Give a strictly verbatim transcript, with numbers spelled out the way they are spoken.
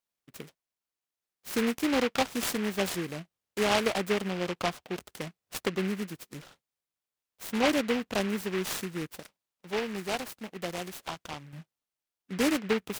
Синяки на руках еще не зажили, и Аля одернула рукав куртки, чтобы не видеть их. С моря дул пронизывающий ветер, волны яростно ударялись о камни. Берег был пустым.